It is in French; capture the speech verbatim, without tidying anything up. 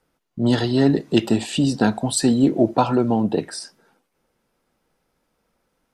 Myriel était fils d'un conseiller au parlement d'Aix.